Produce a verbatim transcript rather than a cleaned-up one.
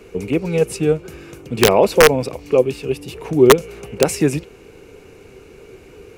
Umgebung jetzt hier. Und die Herausforderung ist auch, glaube ich, richtig cool. Und das hier sieht